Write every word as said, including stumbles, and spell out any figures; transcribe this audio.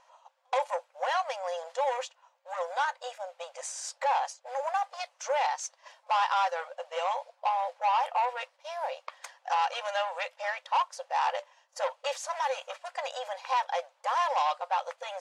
overwhelmingly endorsed will not even be discussed, and will not be addressed by either Bill uh, White or Rick Perry, uh, even though Rick Perry talks about it. So if somebody, if we're going to even have a dialogue about the things